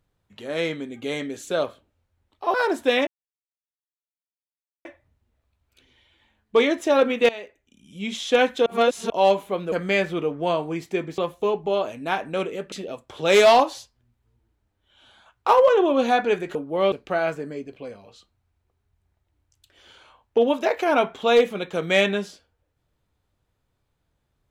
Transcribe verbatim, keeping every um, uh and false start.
the game and the game itself. Oh, I understand. But you're telling me that you shut your us off from the Commanders with a one when you still be playing football and not know the implication of playoffs? I wonder what would happen if the world surprised they made the playoffs. But with that kind of play from the Commanders,